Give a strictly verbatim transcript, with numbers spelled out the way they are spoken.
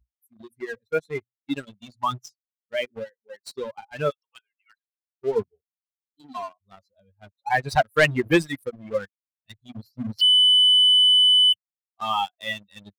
live here, especially you know in these months, right, where, where it's still. I, I know the weather in New York is horrible. Uh, last, I, have, I just had a friend here visiting from New York, and he was he was uh and and it's